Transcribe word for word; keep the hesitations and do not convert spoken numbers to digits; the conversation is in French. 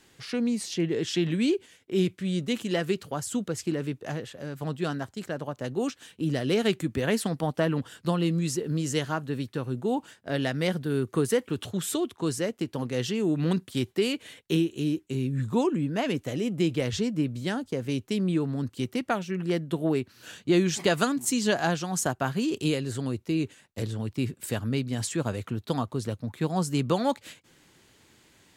chemise chez, chez lui, et puis dès qu'il avait trois sous, parce qu'il avait vendu un article à droite à gauche, il allait récupérer son pantalon. Dans Les Mus- Misérables de Victor Hugo, euh, la mère de Cosette, le trousseau de Cosette est engagé au mont-de-piété, et, et, et Hugo lui-même est allé dégager des biens qui avaient été mis au mont-de-piété par Juliette Drouet. Il y a eu jusqu'à vingt-six agences à Paris, et elles ont été, elles ont été fermées, bien sûr, avec le temps à cause de la concurrence des banques.